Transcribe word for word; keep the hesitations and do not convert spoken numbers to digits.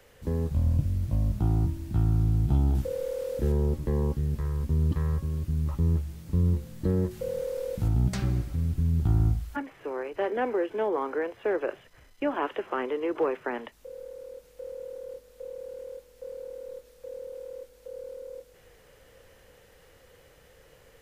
I'm sorry, that number is no longer in service. You'll have to find a new boyfriend.